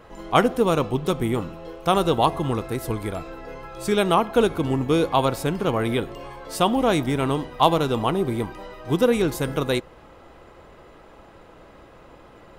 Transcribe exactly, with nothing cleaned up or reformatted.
அடுத்து வர புத்தபியும் தனது வாக்குமூலத்தை சொல்கிறார். சில நாட்களுக்கு முன்பு அவர் சென்ற வழியில் சமுராய் வீரனும் அவரது மனைவியும் குதிரையில் சென்றதை